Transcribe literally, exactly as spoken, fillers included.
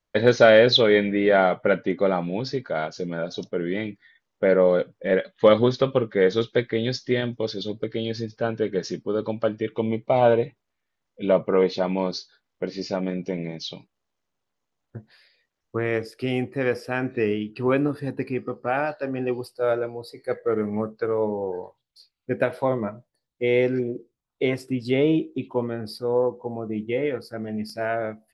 Gracias a eso, hoy en día practico la música, se me da súper bien, pero eh, fue justo porque esos pequeños tiempos, esos pequeños instantes que sí pude compartir con mi padre, lo aprovechamos precisamente en eso. Pues qué interesante y qué bueno, fíjate que mi papá también le gustaba la música, pero en otro, de tal forma. Él es D J y comenzó como D J, o sea, amenizar